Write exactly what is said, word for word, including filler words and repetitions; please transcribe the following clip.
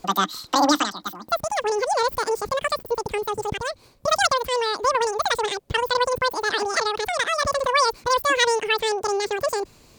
But, uh, but anyway, we have fun out here, definitely. Speaking of winning, have you noticed that any shifts in the culture since they've become so hugely popular? Because I feel like there was a time where they were winning. This is actually when I probably started working in sports, is that I, I mean, I had never had told about, oh yeah, they think they're warriors, but they were still having a hard time getting national attention.